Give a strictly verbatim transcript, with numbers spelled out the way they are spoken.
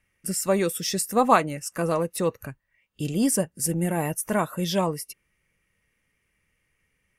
за свое существование, — сказала тетка. И Лиза, замирая от страха и жалости,